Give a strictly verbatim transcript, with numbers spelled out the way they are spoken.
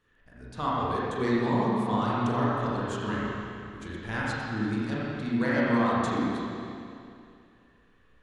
At the top of it to a long, fine, dark-colored string, which is passed through the empty ramrod tubes